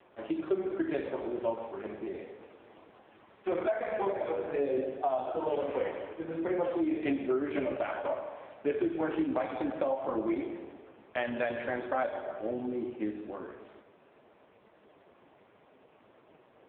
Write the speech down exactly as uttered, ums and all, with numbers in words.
Like he couldn't predict what the results were going to be. So the second book is uh, Soliloquy. This is pretty much the inversion of that book. This is where he writes himself for a week and then transcribes only his words.